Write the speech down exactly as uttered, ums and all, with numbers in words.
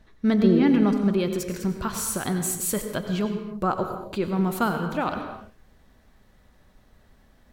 Men det är ju ändå något med det att det ska liksom passa ens sätt att jobba och vad man föredrar.